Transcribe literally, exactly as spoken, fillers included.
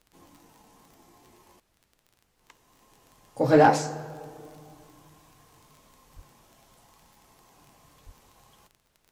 Cógelas.